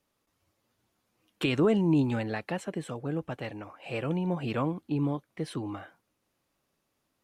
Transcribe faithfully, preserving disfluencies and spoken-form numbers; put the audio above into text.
Quedó el niño en la casa de su abuelo paterno, Jerónimo Girón y Moctezuma.